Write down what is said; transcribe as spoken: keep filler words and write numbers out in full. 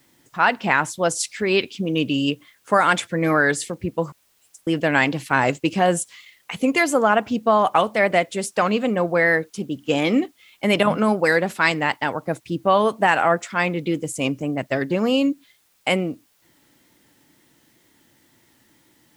podcast was to create a community for entrepreneurs, for people who leave their nine to five, because I think there's a lot of people out there that just don't even know where to begin, and they don't know where to find that network of people that are trying to do the same thing that they're doing. And